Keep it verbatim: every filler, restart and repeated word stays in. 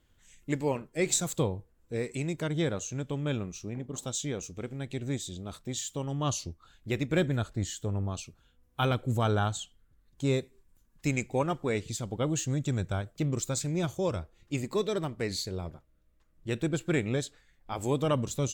Λοιπόν, έχεις αυτό. Ε, είναι η καριέρα σου, είναι το μέλλον σου, είναι η προστασία σου. Πρέπει να κερδίσεις, να χτίσεις το όνομά σου. Γιατί πρέπει να χτίσεις το όνομά σου. Αλλά κουβαλάς και την εικόνα που έχεις από κάποιο σημείο και μετά και μπροστά σε μια χώρα. Ειδικότερα όταν παίζεις Ελλάδα. Γιατί το είπες πριν, λες, αφού τώρα μπροστά